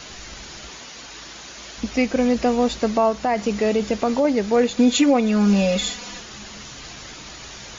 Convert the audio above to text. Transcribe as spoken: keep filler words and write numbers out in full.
Ты, кроме того, что болтать и говорить о погоде, больше ничего не умеешь.